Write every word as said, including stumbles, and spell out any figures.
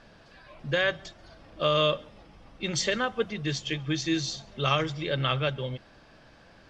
that uh, in Senapati district, which is largely a Naga domain,